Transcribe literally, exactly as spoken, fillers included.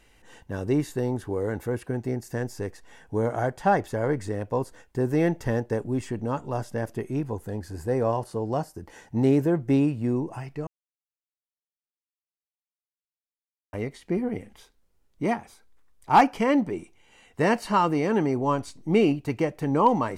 Now these things were, in First Corinthians ten six, were our types, our examples, to the intent that we should not lust after evil things as they also lusted. Neither be you idolaters. My experience. Yes, I can be. That's how the enemy wants me to get to know myself.